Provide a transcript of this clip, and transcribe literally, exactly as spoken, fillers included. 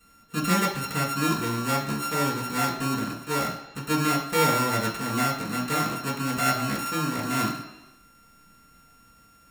He tended to test neatly and rubbed his face with light food on the floor. It did not fail, however, to remark that my dad was looking about him at Cindy and me.